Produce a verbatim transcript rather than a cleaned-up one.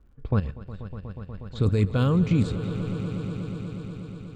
plan. So they bound Jesus